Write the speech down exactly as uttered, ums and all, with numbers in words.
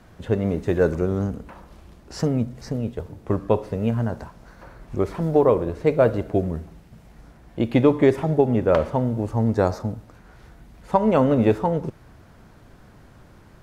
주님의 제자들은 승리, 승리죠. 불법 승리 하나다. 이걸 삼보라고 그러죠. 세 가지 보물. 이 기독교의 삼보입니다. 성부, 성자, 성. 성령은 이제 성부.